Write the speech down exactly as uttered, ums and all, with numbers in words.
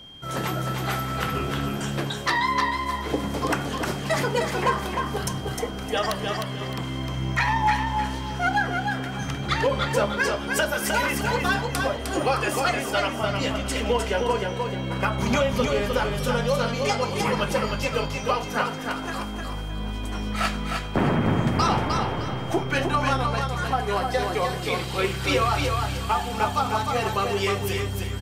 Ngoja ngoja ngoja. Na kunyoa hizo nywele zangu. Tunaniona mimi hapo kipo machano machano kipo out town. Ah ah. Kumbe ndo maana mnataka wajanja wa mkini kwa hiyo pia hapo mnafanya nywele babu yenzi.